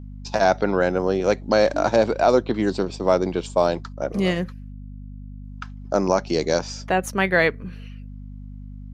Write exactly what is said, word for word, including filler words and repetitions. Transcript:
happen randomly. Like my, I have other computers are surviving just fine. I don't yeah. know. Unlucky, I guess. That's my gripe.